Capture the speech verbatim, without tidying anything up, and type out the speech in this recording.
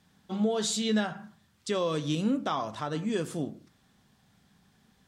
摩西呢就引导他的岳父